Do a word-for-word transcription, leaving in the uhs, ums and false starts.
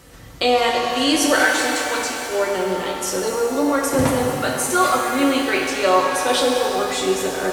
And these were actually twenty-four ninety-nine, so they were a little more expensive, but still a really great deal, especially for work shoes that are